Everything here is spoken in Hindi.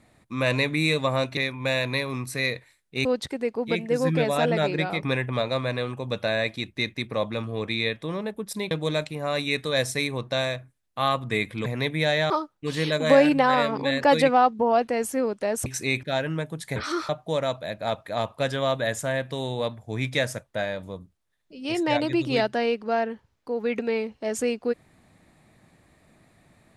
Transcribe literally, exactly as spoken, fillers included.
मैंने भी वहां के, मैंने उनसे एक सोच के देखो एक बंदे को कैसा जिम्मेवार नागरिक, लगेगा। एक मिनट मांगा, मैंने उनको बताया कि इतनी इतनी प्रॉब्लम हो रही है, तो उन्होंने कुछ नहीं बोला कि हाँ ये तो ऐसे ही होता है, आप देख लो। कहने भी आया, हाँ, मुझे लगा यार वही ना, मैं मैं उनका तो एक जवाब बहुत ऐसे होता है। एक, एक कारण मैं कुछ कह आपको, और आप, आप आपका जवाब ऐसा है, तो अब हो ही क्या सकता है वो, ये इसके मैंने आगे भी तो कोई। किया था एक बार, कोविड में ऐसे ही कोई